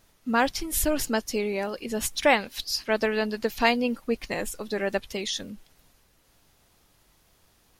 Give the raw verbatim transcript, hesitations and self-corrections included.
Martin's source material is a strength rather than the defining weakness of their adaptation.